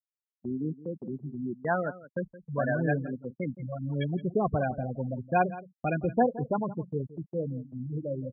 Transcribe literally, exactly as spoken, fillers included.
Bueno, muchos temas para, para conversar. Para empezar, estamos en música de